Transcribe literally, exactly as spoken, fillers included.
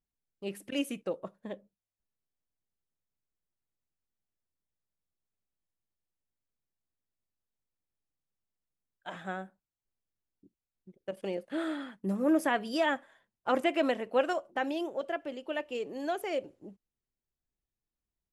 Explícito. Ajá, de Estados Unidos. ¡Ah! No, no sabía. Ahorita que me recuerdo, también otra película que no sé,